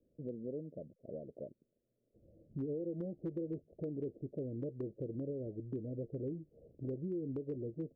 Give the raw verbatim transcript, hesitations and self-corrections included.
ዝርዝሩን ከአዲስ አበባ ልኳል። የኦሮሞ ፌዴራሊስት ኮንግሬስ ሊቀመንበር ዶክተር መረራ ጉዲና በተለይ ለቪኦኤ እንደገለጹት